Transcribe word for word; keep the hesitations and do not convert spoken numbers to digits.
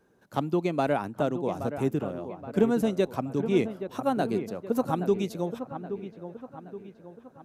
감독의 말을 안 따르고 와서 대들어요. 그러면서 이제 감독이 화가 나겠죠. 그래서 감독이 지금